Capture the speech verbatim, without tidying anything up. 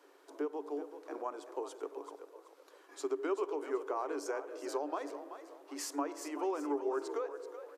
biblical and one is post-biblical. So the biblical view of God is that he's almighty. He smites evil and rewards good.